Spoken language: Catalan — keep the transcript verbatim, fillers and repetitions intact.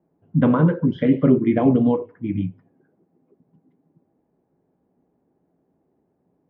Demana consell per oblidar un amor prohibit.